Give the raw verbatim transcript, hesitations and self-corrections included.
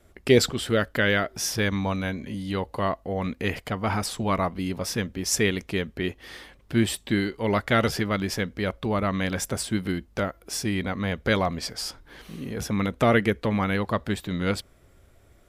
keskushyökkääjä semmoinen, joka on ehkä vähän suoraviivaisempi, selkeämpi, pystyy olla kärsivällisempi ja tuoda meille sitä syvyyttä siinä meidän pelaamisessa. Ja semmoinen targetomainen, joka pystyy myös